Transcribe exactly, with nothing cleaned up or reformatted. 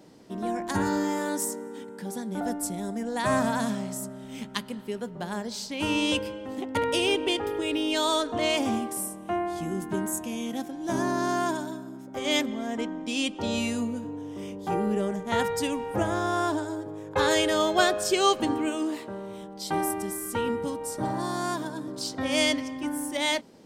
In your eyes, cause I never tell me lies. I can feel the body shake, and in between your legs, you've been scared of love and what it did to you. You don't have to run, I know what you've been through. Just a simple touch and it can set